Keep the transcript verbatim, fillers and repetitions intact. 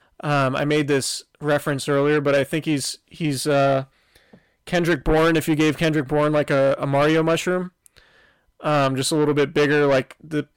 Um, I made this reference earlier, but I think he's he's uh, Kendrick Bourne. If you gave Kendrick Bourne like a, a Mario mushroom, um, just a little bit bigger, like the